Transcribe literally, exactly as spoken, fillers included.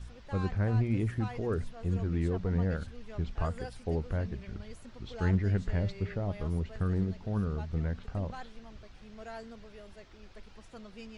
By the time he issued forth into the open air, his pockets full of packages, the stranger had passed the shop and was turning the corner of the next house.